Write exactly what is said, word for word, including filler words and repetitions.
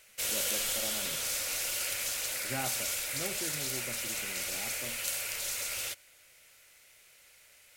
do Atlético Paranaense. Japa não fez mais gol partido com o Japa.